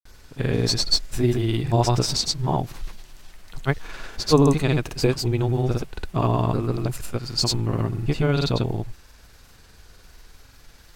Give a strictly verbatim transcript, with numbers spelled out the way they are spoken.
is the master's mouth. Right? So looking at this, we know that uh, the length is somewhere around here, so